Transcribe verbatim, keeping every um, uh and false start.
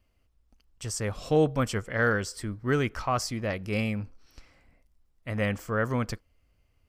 just a whole bunch of errors to really cost you that game. And then for everyone to